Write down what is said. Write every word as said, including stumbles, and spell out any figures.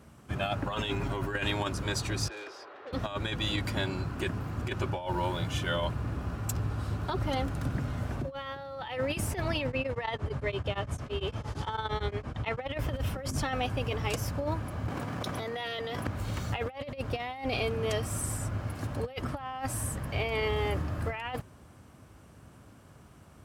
Not running over anyone's mistresses. Uh, maybe you can get get the ball rolling, Cheryl. Okay. Well, I recently reread The Great Gatsby. Um, I read it for the first time, I think, in high school. And then I read it again in this lit class and grad